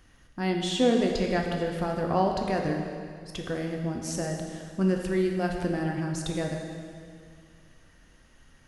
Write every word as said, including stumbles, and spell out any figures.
"I am sure they take after their father altogether," Mister Grey had once said when the three left the manor house together.